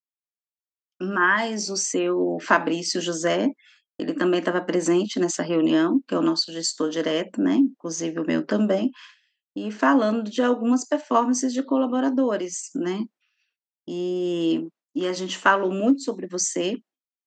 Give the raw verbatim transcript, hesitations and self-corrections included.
Mas o seu Fabrício José, ele também estava presente nessa reunião, que é o nosso gestor direto, né, inclusive o meu também, e falando de algumas performances de colaboradores, né. E e a gente falou muito sobre você,